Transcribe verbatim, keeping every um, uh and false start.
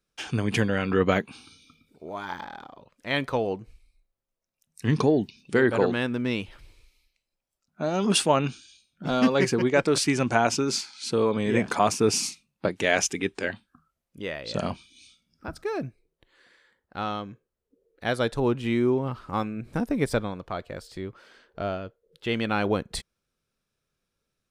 And then we turned around and drove back. Wow. And cold. And cold. Very Better cold. Better man than me. Uh, it was fun. Uh, like I said, we got those season passes. So, I mean, it yeah. didn't cost us but gas to get there. Yeah, yeah. So that's good. Um, as I told you on, I think I said it on the podcast too. Uh, Jamie and I went to